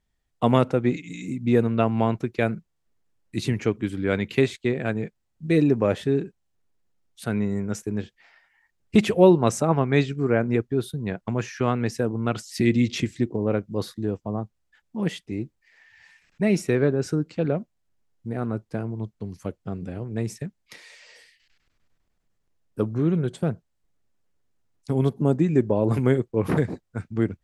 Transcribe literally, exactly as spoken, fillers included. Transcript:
Ama tabii bir yanımdan mantıken içim çok üzülüyor. Hani keşke hani belli başlı, hani nasıl denir, hiç olmasa ama mecburen yapıyorsun ya. Ama şu an mesela bunlar seri çiftlik olarak basılıyor falan. Hoş değil. Neyse, velhasıl kelam. Ne anlatacağımı unuttum ufaktan da ya. Neyse. Ya buyurun lütfen. Unutma değil de bağlamayı yok. Buyurun.